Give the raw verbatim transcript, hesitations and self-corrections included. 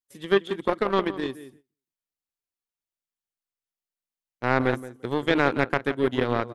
Esse divertido, qual que é o nome desse? Ah, mas eu vou ver na, na categoria lá.